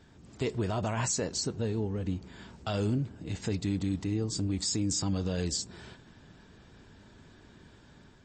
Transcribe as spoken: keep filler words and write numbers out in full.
fit with other assets that they already own if they do do deals, and we've seen some of those